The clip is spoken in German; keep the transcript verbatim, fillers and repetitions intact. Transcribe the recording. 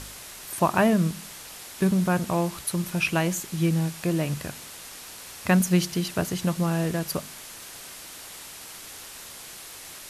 vor allem irgendwann auch zum Verschleiß jener Gelenke. Ganz wichtig, was ich nochmal dazu